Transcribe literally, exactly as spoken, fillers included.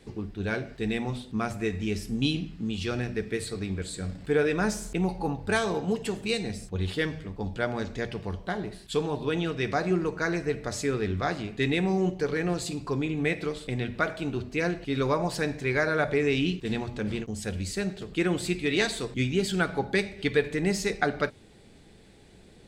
cultural tenemos más de diez mil millones de pesos de inversión. Pero además hemos comprado muchos bienes. Por ejemplo, compramos el Teatro Portales. Somos dueños de varios locales del Paseo del Valle. Tenemos un terreno de cinco mil metros en el Parque Industrial que lo vamos a entregar a la P D I. Tenemos también un servicentro, que era un sitio eriazo y hoy día es una COPEC que pertenece al patrimonio.